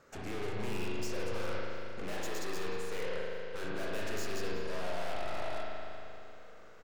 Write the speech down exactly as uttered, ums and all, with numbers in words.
to deal with me instead of her, and that just isn't fair. That, that just isn't, uh,